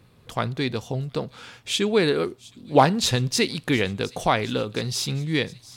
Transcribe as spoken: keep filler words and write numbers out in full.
团队的轰动，是为了完成这一个人的快乐跟心愿，